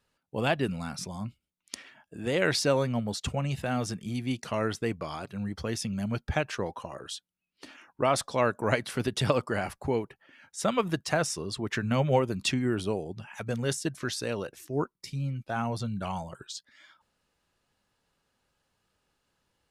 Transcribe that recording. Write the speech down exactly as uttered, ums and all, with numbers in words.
Well, that didn't last long. They are selling almost twenty thousand E V cars they bought and replacing them with petrol cars. Ross Clark writes for The Telegraph, quote, "Some of the Teslas, which are no more than two years old, have been listed for sale at fourteen thousand dollars.